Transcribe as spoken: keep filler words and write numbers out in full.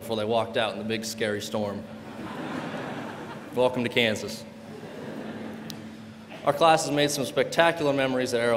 before they walked out in the big scary storm. Welcome to Kansas. Our class has made some spectacular memories at Arrowhead.